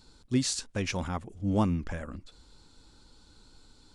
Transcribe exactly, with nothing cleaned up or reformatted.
least they shall have one parent.